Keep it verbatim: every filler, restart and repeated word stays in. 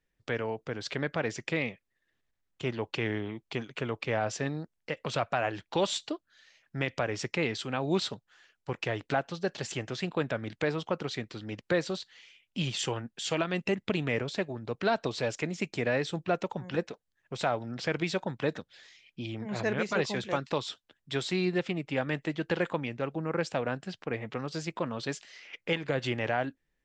pero, pero es que me parece que, que lo que, que, que lo que hacen, eh, o sea, para el costo, me parece que es un abuso, porque hay platos de trescientos cincuenta mil pesos, cuatrocientos mil pesos, y son solamente el primero o segundo plato, o sea, es que ni siquiera es un plato Mm, completo, o sea, un servicio completo, y Un a mí me servicio pareció completo. espantoso. Yo sí, definitivamente, yo te recomiendo algunos restaurantes, por ejemplo, no sé si conoces El Gallineral